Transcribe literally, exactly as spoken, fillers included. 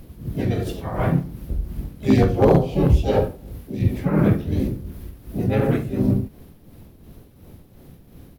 in its time. He has also set the eternity in every human